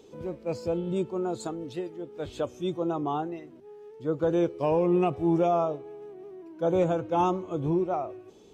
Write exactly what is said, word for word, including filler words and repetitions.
जो तसल्ली को न समझे, जो तशफ़ी को न माने, जो करे कौल न पूरा, करे हर काम अधूरा।